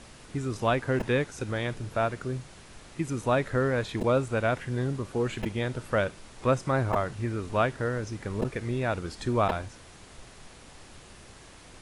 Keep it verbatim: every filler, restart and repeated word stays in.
He's as like her, Dick, said my aunt emphatically. He's as like her as she was that afternoon before she began to fret. Bless my heart, he's as like her as he can look at me out of his two eyes.